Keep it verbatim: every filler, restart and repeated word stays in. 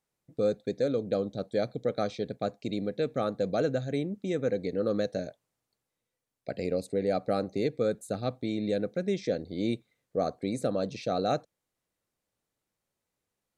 Perth වෙත lockdown තත්ත්වයක් ප්‍රකාශයට පත් කිරීමට ප්‍රාන්ත බලධාරීන් පියවරගෙන නොමැත. බටහිර ඔස්ට්‍රේලියා ප්‍රාන්තයේ පර්ත් සහ පීල් යන ප්‍රදේශයන්හි රාත්‍රී සමාජ ශාලාත්